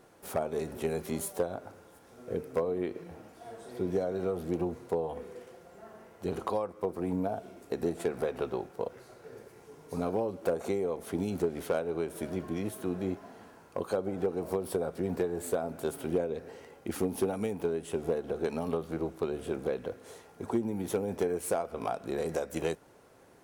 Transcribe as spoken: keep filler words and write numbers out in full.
fare il genetista e poi studiare lo sviluppo del corpo prima e del cervello dopo. Una volta che ho finito di fare questi tipi di studi, ho capito che forse era più interessante studiare il funzionamento del cervello che non lo sviluppo del cervello, e quindi mi sono interessato, ma direi da direttore,